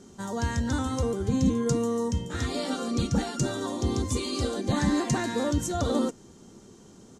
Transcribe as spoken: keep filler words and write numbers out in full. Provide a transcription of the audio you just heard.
àwa náà ò ríro. ayé ò ní pẹ́ gan ohun tí yóò dára. wọ́n ní pẹ́ gan ohun tí ó